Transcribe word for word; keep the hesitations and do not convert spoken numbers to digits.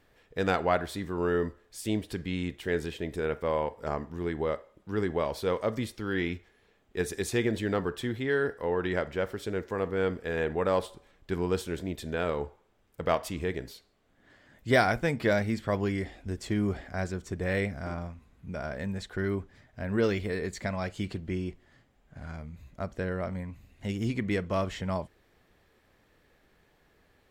and that wide receiver room seems to be transitioning to the N F L um, really well. Really well. So of these three, is is Higgins your number two here, or do you have Jefferson in front of him? And what else do the listeners need to know about T. Higgins? Yeah, I think uh, he's probably the two as of today uh, uh, in this crew, and really it's kind of like he could be um, up there. I mean, he he could be above Shenault.